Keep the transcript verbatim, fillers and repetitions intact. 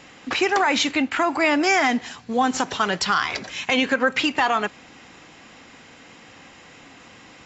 Computerized, you can program in once upon a time, and you could repeat that on a